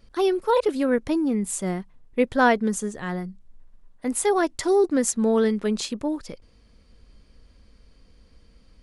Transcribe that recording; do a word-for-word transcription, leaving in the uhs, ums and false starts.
"I am quite of your opinion, sir," replied Missus Allen, "and so I told Miss Morland when she bought it."